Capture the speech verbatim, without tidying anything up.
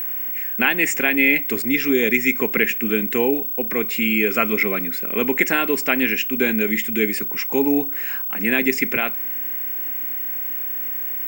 Na jednej strane to znižuje riziko pre študentov oproti zadlžovaniu sa. Lebo keď sa náhodou stane, že študent vyštuduje vysokú školu a nenájde si prácu,